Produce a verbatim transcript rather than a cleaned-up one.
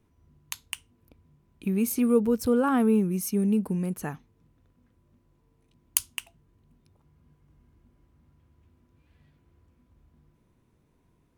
Ìrísí roboto láàárín ìrísí onígun mẹ́ta.